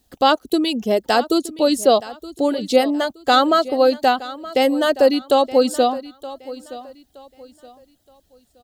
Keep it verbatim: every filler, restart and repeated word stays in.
विकपाक तुमी घेतातूच पयसो, पूण जेन्ना कामाक वयता तेन्ना तरी तो पयसो